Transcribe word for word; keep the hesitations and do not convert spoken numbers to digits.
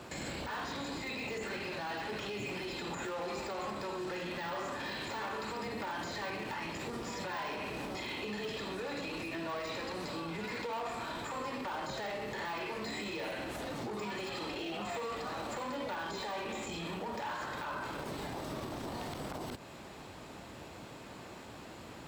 Anschlusszüge des Regionalverkehrs in Richtung Floridsdorf und darüber hinaus fahren von den Bahnsteigen eins und zwei. In Richtung Mödling, Wiener Neustadt und Wien-Hückeldorf von den Bahnsteigen drei und vier und in Richtung Ebenfurt von den Bahnsteigen sieben und acht ab.